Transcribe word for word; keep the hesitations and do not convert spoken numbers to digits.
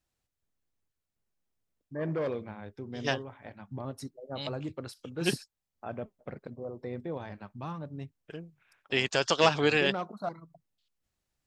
Mendol. Nah, itu mendol. Wah, enak banget sih. Apalagi pedes-pedes. Ada perkedel tempe. Wah, enak banget nih. Eh, cocok lah. Mungkin aku sarapan.